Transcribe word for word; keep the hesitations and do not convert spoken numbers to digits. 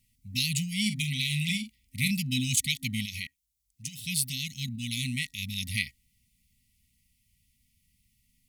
बाजुई बंगलांगली रंग बलोच का कबीला है जो खसदार और बोलान में आबाद है।